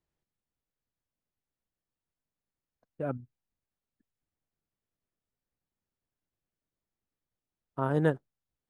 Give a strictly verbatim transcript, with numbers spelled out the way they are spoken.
Ya aynen.